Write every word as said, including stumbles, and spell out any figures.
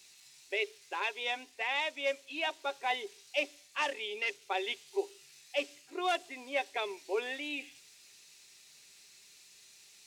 Betaviem, taviem, iapakal, es arine paliku, es kruatinia cambolis.